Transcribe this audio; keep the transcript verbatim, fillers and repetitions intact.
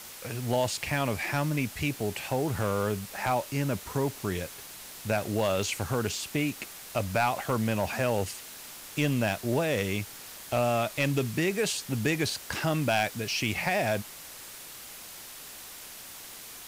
lost count of how many people told her how inappropriate that was for her to speak about her mental health in that way. Uh, and the biggest, the biggest comeback that she had